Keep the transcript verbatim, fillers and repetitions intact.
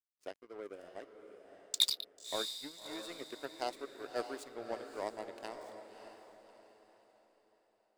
exactly the way that I like it. Are you using a different password for every single one of your online accounts?